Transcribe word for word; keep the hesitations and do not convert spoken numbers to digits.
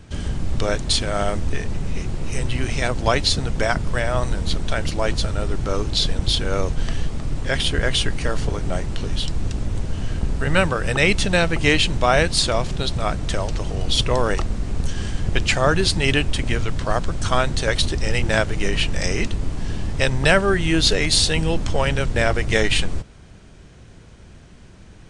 But uh, it, and you have lights in the background and sometimes lights on other boats, and so extra extra careful at night, please. Remember, an aid to navigation by itself does not tell the whole story. A chart is needed to give the proper context to any navigation aid, and never use a single point of navigation.